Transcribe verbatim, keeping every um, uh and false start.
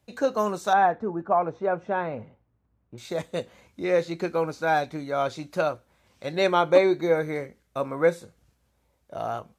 She cook on the side too. We call her Chef Shane. Yeah, she cook on the side too, y'all. She tough. And then my baby girl here, uh, Marissa. Uh,